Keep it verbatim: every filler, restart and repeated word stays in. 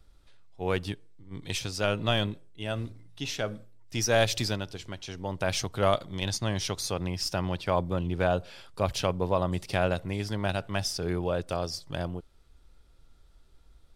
hogy, és ezzel nagyon ilyen kisebb tízes, tizenötös meccses bontásokra én ezt nagyon sokszor néztem, hogyha a Burnley-vel kapcsolatban valamit kellett nézni, mert hát messze ő volt az elmúlt